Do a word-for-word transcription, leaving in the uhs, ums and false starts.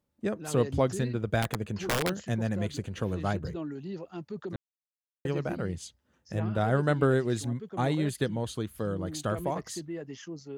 Yep, so it plugs into the back of the controller, and then it makes the controller vibrate. Regular batteries. And I remember it was, I used it mostly for like Star Fox.